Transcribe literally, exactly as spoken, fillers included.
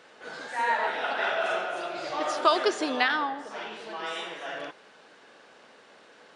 It's focusing now.